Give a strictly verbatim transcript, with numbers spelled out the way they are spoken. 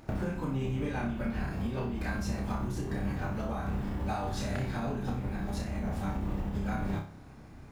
เพื่อนคนนี้เวลามีปัญหานี้เรามีการแชร์ความรู้สึกกันนะครับระหว่างเราแชร์ให้เขาหรือเขามีปัญหาเขาแชร์ให้เราฟังหรือบ้างไหมครับ